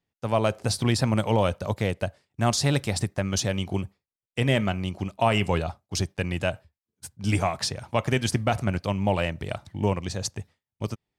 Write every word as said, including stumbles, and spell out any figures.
tavallaan, että tässä tuli semmoinen olo, että okei, että nämä on selkeästi tämmöisiä niin kuin enemmän niin kuin aivoja kuin sitten niitä lihaksia. Vaikka tietysti Batman nyt on molempia luonnollisesti. Mutta